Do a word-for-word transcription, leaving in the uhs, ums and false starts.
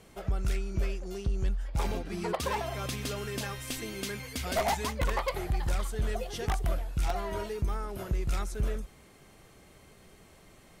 But my name ain't Lehman. I'ma be a bank, I be loaning out semen. Honey's in debt, they be bouncing them checks, but I don't really mind when they bouncing them